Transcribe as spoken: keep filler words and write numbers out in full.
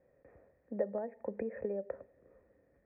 добавь купи хлеб